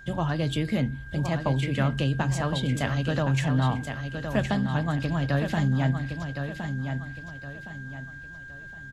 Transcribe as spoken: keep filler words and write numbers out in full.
中國海嘅主權，並且部署咗幾百艘船隻喺嗰度巡邏。菲律賓海岸警衛隊發言人。